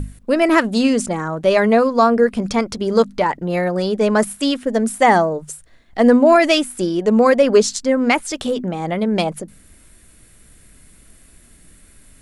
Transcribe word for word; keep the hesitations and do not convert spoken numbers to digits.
Women have views now. They are no longer content to be looked at merely. They must see for themselves. And the more they see, the more they wish to domesticate man and emancipate.